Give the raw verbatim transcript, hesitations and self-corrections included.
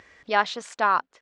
Yasha stopped.